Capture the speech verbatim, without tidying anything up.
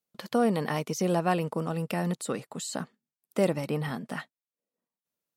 toinen äiti sillä välin, kun olin käynyt suihkussa. Tervehdin häntä.